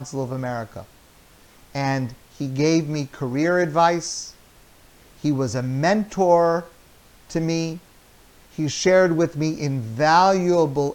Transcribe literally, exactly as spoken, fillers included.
Council of America. And he gave me career advice. He was a mentor to me. He shared with me invaluable